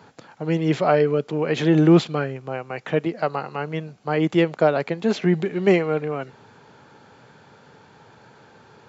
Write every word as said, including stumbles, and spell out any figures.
I mean if I were to actually lose my my, my credit uh, my, my I mean my A T M card I can just re~ make a new one